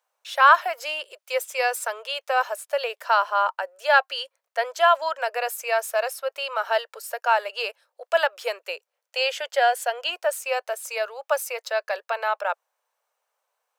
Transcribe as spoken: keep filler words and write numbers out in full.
शाहजी इत्यस्य सङ्गीतहस्तलेखाः अद्यापि तञ्जावूर् नगरस्य सरस्वती महल् पुस्तकालये उपलभ्यन्ते, तेषु च सङ्गीतस्य तस्य रूपस्य च कल्पना प्राप्यते।